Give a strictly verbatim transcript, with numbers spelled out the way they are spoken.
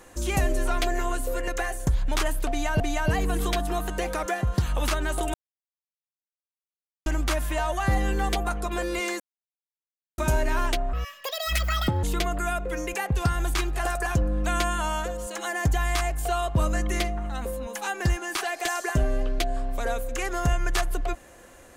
Changes on my nose for the best. I'm blessed to be, I'll be alive and so much more for take a breath. I was on a so much couldn't pray for a while, now I'm back on my knees. Father, she me grow up in the ghetto and my skin color black. Nah, some man a try X out poverty, and for my family my circle of black. Father forgive me when me just up